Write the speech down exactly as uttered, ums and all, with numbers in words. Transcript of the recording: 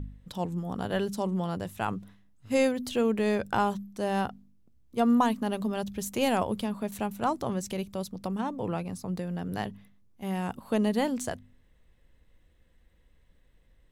tolv månader eller tolv månader fram. Hur tror du att eh, ja, marknaden kommer att prestera och kanske framförallt om vi ska rikta oss mot de här bolagen som du nämner eh, generellt sett?